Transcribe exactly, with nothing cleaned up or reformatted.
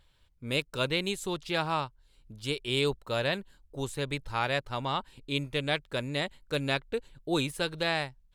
में कदें निं सोचेआ हा जे एह् उपकरण कुसै बी थाह्‌रै थमां इंटरनैट्ट कन्नै कनैक्ट होई सकदा ऐ।